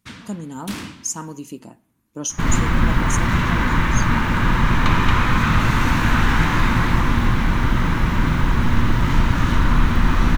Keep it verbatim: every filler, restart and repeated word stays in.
El caminal s'ha modificat, però es conserva la placeta entre els ous.